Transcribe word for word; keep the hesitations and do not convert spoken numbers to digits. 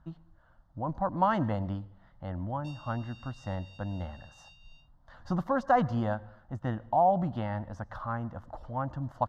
one part mind-bendy, and one hundred percent bananas. So the first idea is that it all began as a kind of quantum fluctuation.